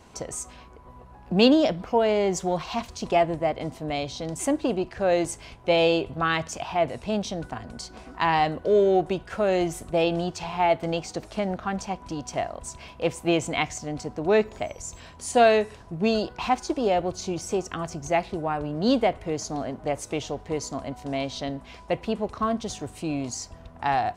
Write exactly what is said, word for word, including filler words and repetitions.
Many employers will have to gather that information simply because they might have a pension fund um, or because they need to have the next of kin contact details if there's an accident at the workplace. So we have to be able to set out exactly why we need that personal, that special personal information, but people can't just refuse uh,